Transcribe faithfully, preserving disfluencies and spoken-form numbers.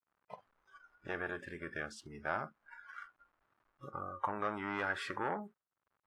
예배를 드리게 되었습니다. 어, 건강 유의하시고